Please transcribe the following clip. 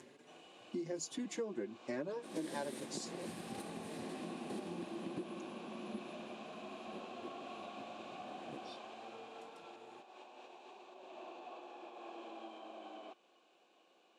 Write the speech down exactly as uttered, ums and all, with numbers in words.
He has two children, Anna and Atticus.